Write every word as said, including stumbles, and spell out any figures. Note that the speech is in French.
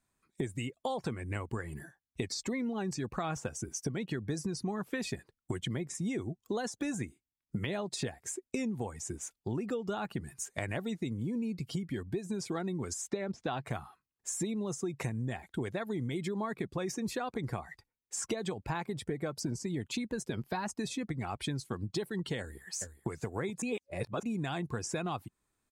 is the ultimate no-brainer. It streamlines your processes to make your business more efficient, which makes you less busy. Mail checks, invoices, legal documents, and everything you need to keep your business running with Stamps dot com. Seamlessly connect with every major marketplace and shopping cart. Schedule package pickups and see your cheapest and fastest shipping options from different carriers. With the rates at ninety-nine percent off